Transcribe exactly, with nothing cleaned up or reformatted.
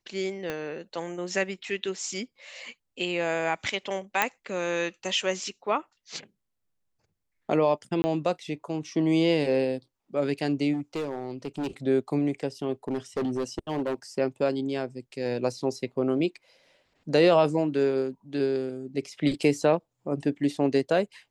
discipline, euh, dans nos habitudes aussi. Et euh, après ton bac, euh, tu as choisi quoi? Alors, après mon bac, j'ai continué euh, avec un D U T en technique de communication et commercialisation. Donc, c'est un peu aligné avec euh, la science économique. D'ailleurs, avant de, de, d'expliquer ça un peu plus en détail,